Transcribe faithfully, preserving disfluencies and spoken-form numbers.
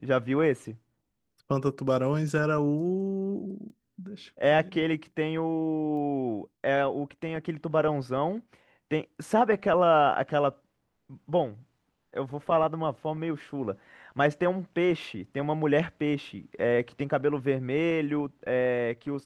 Já viu esse? Espanta-tubarões era o. Deixa eu É ver. aquele que tem o. É o que tem aquele tubarãozão. Tem... Sabe aquela, aquela. Bom, eu vou falar de uma forma meio chula. Mas tem um peixe, tem uma mulher peixe, é, que tem cabelo vermelho, é, que os